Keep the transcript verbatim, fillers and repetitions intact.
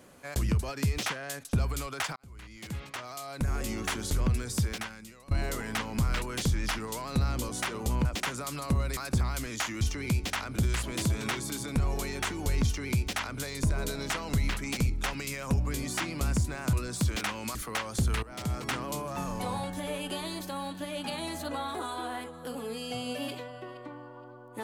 With your body in check, loving all the time with you. But now you've just gone missing and you're wearing all my wishes. You're online but still won't have, cause I'm not ready. My time is your street, I'm dismissing. This isn't no way a two-way street. I'm playing sad and it's on repeat. Got me here hoping you see my snap. Listen, all my for us to ride, no. Don't play games, don't play games with my heart. Ooh,